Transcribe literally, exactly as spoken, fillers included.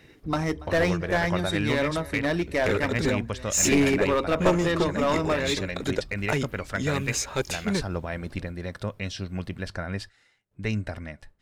Más de treinta años sin llegar a una final y quedar campeón. Sí, por otra parte, los Bravos de Margarita en directo, pero francamente la NASA lo va a emitir en directo en sus múltiples canales de internet.